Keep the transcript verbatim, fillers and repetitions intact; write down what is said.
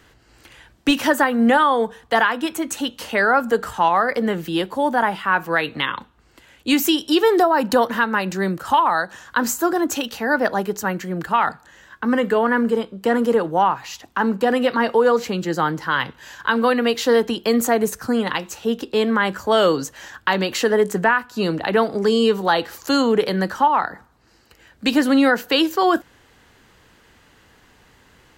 Because I know that I get to take care of the car and the vehicle that I have right now. You see, even though I don't have my dream car, I'm still going to take care of it like it's my dream car. I'm going to go and I'm going to get it washed. I'm going to get my oil changes on time. I'm going to make sure that the inside is clean. I take in my clothes. I make sure that it's vacuumed. I don't leave like food in the car. Because when you are faithful with